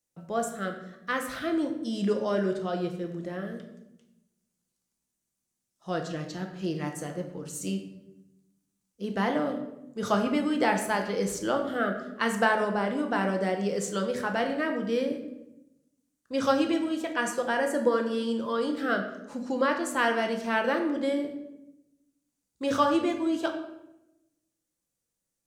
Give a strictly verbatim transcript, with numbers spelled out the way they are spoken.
باز هم از همین ایل و آل و طایفه بودن؟ حاج رجب حیرت زده پرسید: ای بلال، میخواهی بگویی در صدر اسلام هم از برابری و برادری اسلامی خبری نبوده؟ میخواهی بگویی که قصد و غرض بانی این آیین هم حکومت و سروری کردن بوده؟ میخواهی بگویی که